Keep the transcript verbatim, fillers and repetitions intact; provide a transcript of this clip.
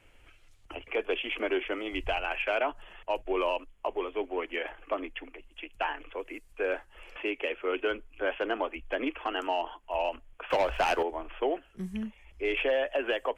egy kedves ismerősöm invitálására, abból, a, abból az okból, hogy tanítsunk egy kicsit táncot itt Székelyföldön, persze nem az ittenit, hanem a, a szalszáról van szó, uh-huh. és ezzel kapcsolatban